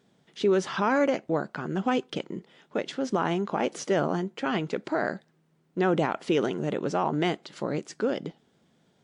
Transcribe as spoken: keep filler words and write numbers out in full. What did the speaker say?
She was hard at work on the white kitten, which was lying quite still and trying to purr, no doubt feeling that it was all meant for its good.